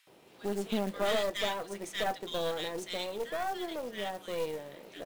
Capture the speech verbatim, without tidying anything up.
we can follow if that was acceptable, and I'm saying it wasn't exactly nice.